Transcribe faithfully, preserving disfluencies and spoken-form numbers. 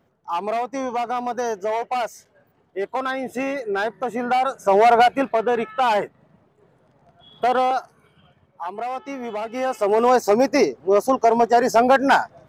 अमरावती विभागामध्ये जवळपास एकोणऐंशी नायब तहसीलदार संवर्गातील पद रिक्त आहेत। तर अमरावती विभागीय समन्वय समिती महसूल कर्मचारी संघटना